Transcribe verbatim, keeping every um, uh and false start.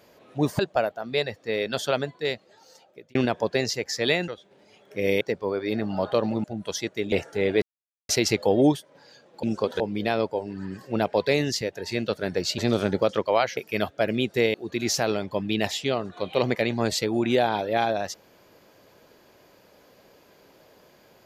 muy fuerte para también, este, no solamente que tiene una potencia excelente, que este, porque tiene un motor muy punto siete este, V seis EcoBoost, combinado con una potencia de trescientos treinta y cinco, trescientos treinta y cuatro caballos, que nos permite utilizarlo en combinación con todos los mecanismos de seguridad de A D A S